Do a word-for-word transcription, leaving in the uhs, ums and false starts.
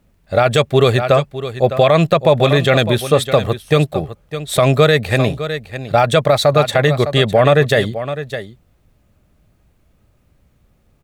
ରାଜପୁରୋହିତ ଓ ପରନ୍ତପ ବୋଲି ଜଣେ ବିଶ୍ୱସ୍ତ ଭୃତ୍ୟଙ୍କୁ ସଙ୍ଗରେ ଘେନି ରାଜପ୍ରାସାଦ ଛାଡ଼ି ଗୋଟିଏ ବଣରେ ଯାଇ